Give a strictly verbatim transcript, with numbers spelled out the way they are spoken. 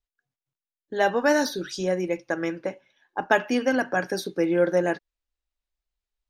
La bóveda surgía directamente a partir de la parte superior del arquivolto.